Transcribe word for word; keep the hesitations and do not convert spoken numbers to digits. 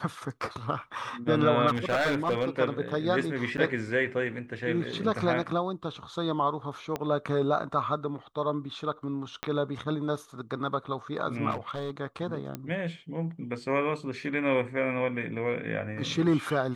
فكرة. ما يعني لو انا مش هناخدها عارف، طب انت بالمنطق انا بيتهيألي. الاسم بيشيلك ازاي؟ طيب انت شايف انت بيشيلك لانك حاجة. لو انت شخصية معروفة في شغلك، لا انت حد محترم، بيشيلك من مشكلة، بيخلي الناس تتجنبك لو في أزمة او مم. حاجة كده يعني. ماشي ممكن، بس هو الوصل الشيل هنا هو فعلا هو اللي اللي هو يعني الشيل مش. الفعلي